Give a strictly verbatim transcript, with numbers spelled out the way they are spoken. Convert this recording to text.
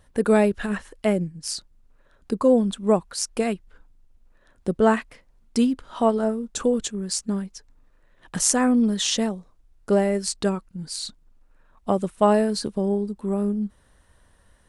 The grey path ends. The gaunt rocks gape. The black, deep, hollow, tortuous night, a soundless shell, glares darkness, are the fires of old grown